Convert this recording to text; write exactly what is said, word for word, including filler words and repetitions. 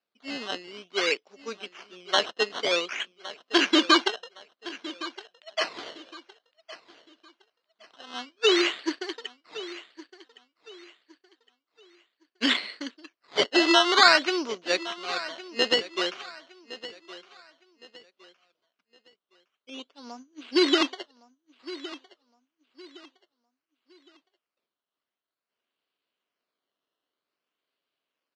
마지 이제 고고기 낙선돼요. Tamam. Ihlamur ağacı mı bulacaksın orada? Ne bekliyorsun? Ne bekliyorsun? Ne bekliyorsun? İyi tamam. Tamam.